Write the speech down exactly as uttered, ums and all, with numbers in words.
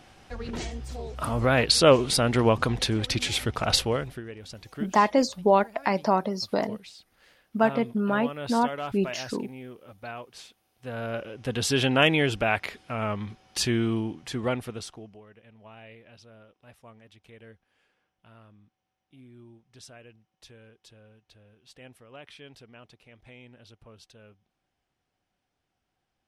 All right. So, Sandra, welcome to Teachers for Class four and Free Radio Santa Cruz. That is what I thought as well. But um, it might not start off be by true. Asking you about the the decision nine years back um, to to run for the school board, and why, as a lifelong educator, um, you decided to, to to stand for election, to mount a campaign, as opposed to